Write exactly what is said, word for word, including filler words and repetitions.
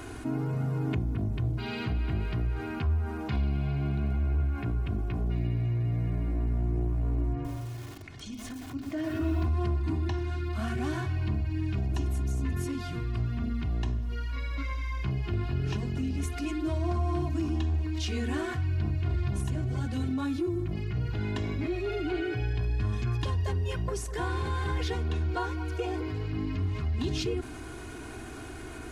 Скажет в ответ ничего.